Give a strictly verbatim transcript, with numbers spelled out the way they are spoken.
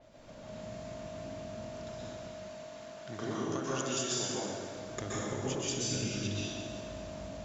Группа «Подождите слова». Как хочется жить.